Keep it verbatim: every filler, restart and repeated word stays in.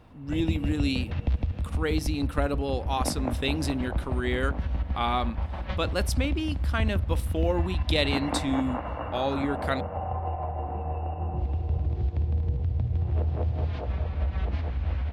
really, really crazy, incredible, awesome things in your career. Um, but let's maybe kind of, before we get into all your kind of